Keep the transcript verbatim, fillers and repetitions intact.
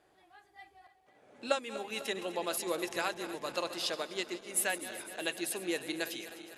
لامي مغيث ربما سوى مثل هذه المبادرة الشبابية الإنسانية التي سميت بالنفير